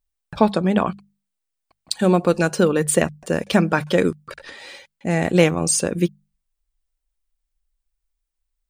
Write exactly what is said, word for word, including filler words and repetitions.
prata om idag. Hur man på ett naturligt sätt kan backa upp leverns